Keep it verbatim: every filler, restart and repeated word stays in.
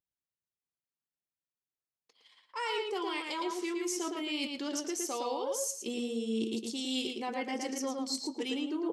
Ah, então, é, é um filme sobre duas pessoas e, e que, na verdade, eles vão descobrindo